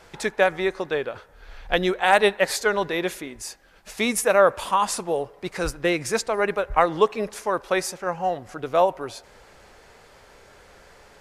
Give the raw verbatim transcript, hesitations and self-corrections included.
You took that vehicle data and you added external data feeds, feeds that are possible because they exist already but are looking for a place for a home for developers.